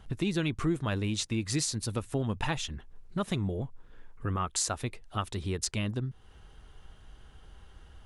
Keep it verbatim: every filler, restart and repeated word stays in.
If these only prove, my liege, the existence of a former passion, nothing more, remarked Suffolk after he had scanned them.